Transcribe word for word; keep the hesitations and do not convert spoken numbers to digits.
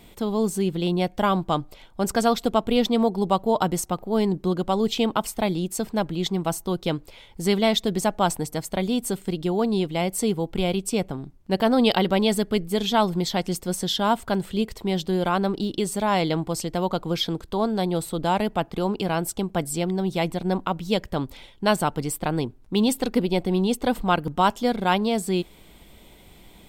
заявление Трампа. Он сказал, что по-прежнему глубоко обеспокоен благополучием австралийцев на Ближнем Востоке, заявляя, что безопасность австралийцев в регионе является его приоритетом. Накануне Альбанезе поддержал вмешательство США в конфликт между Ираном и Израилем после того, как Вашингтон нанес удары по трем иранским подземным ядерным объектам на западе страны. Министр Кабинета министров Марк Батлер ранее заявил,